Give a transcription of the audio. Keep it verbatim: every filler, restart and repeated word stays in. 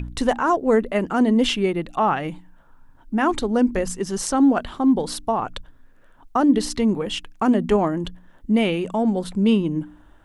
To the outward and uninitiated eye, Mount Olympus is a somewhat humble spot, undistinguished, unadorned, nay, almost mean.